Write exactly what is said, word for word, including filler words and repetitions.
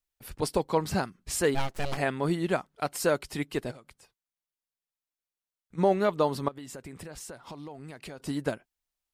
För på Stockholmshem säger han till Hem och Hyra att söktrycket är högt. Många av dem som har visat intresse har långa kötider.